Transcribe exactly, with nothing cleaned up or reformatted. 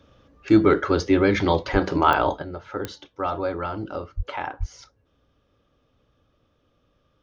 Hubert was the original Tantomile in the first Broadway run of "Cats".